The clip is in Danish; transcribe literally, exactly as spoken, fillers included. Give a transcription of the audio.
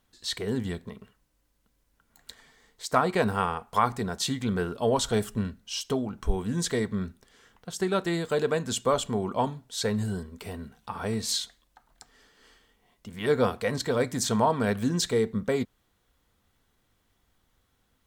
skadevirkning. Steigan har bragt en artikel med overskriften "Stol på videnskaben", der stiller det relevante spørgsmål, om sandheden kan ejes. Det virker ganske rigtigt som om, at videnskaben bag